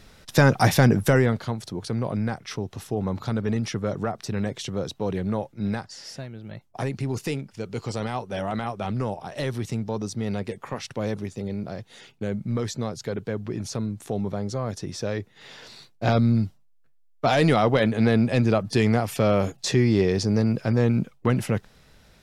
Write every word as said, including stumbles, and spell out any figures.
found I found it very uncomfortable because I'm not a natural performer. I'm kind of an introvert wrapped in an extrovert's body. I'm not nat- same as me. I think people think that because I'm out there, I'm out there. I'm not. I, everything bothers me, and I get crushed by everything. And I, you know, most nights go to bed in some form of anxiety. So, um, but anyway, I went and then ended up doing that for two years, and then and then went for a